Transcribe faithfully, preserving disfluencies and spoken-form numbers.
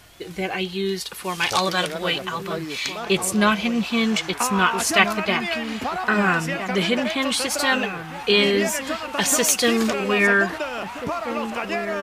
that I used for my All About a Boy album. It's not Hidden Hinge, it's not Stack the Deck. Um, the Hidden Hinge system is a system where